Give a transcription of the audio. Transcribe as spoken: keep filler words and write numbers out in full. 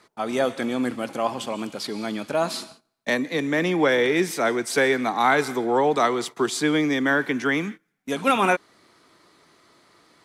Había obtenido mi primer trabajo solamente hace un año atrás. And in many ways, I would say in the eyes of the world, I was pursuing the American dream. De alguna manera